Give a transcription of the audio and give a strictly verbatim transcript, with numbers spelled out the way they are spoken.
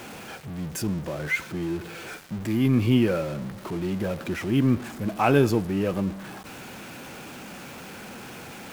Wie zum Beispiel den hier. Ein Kollege hat geschrieben, wenn alle so wären,